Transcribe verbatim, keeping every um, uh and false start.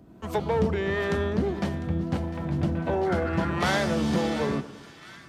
Foreboding. Oh, my mind is over.